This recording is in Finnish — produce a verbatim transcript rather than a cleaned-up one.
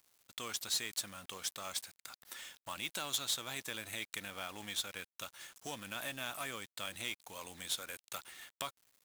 toista seitsemäntoista astetta. Maan itäosassa vähitellen heikkenevää lumisadetta, huomenna enää ajoittain heikkoa lumisadetta. Pak-